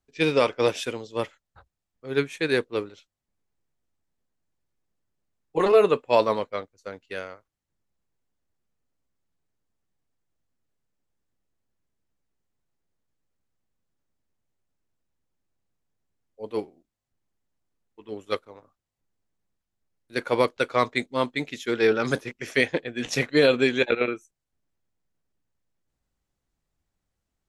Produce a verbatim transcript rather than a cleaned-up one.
Türkiye'de de arkadaşlarımız var. Öyle bir şey de yapılabilir. Oraları da pahalı ama kanka sanki ya. O da o da uzak ama. Bir de Kabak'ta kamping mamping hiç öyle evlenme teklifi edilecek bir yer değil yani orası.